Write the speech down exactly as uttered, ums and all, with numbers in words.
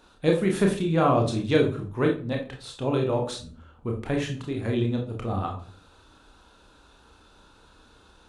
Every fifty yards a yoke of great-necked, stolid oxen were patiently hailing at the plough.